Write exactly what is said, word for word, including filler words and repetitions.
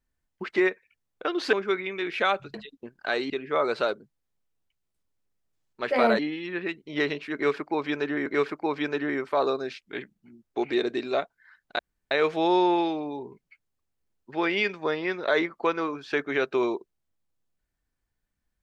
Porque, eu não sei, é um joguinho meio chato, assim. Aí ele joga, sabe? Mas para É, aí, e a gente, eu fico ouvindo ele, eu fico ouvindo ele falando as, as bobeiras dele lá. Aí eu vou, vou indo, vou indo. Aí quando eu sei que eu já tô